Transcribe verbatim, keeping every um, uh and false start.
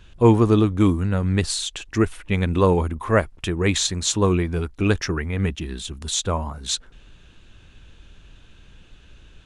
Over the lagoon a mist, drifting and low, had crept, erasing slowly the glittering images of the stars.